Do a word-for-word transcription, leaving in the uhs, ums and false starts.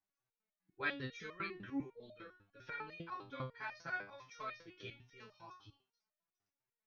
When the children grew older, the family outdoor pastime of choice became field hockey.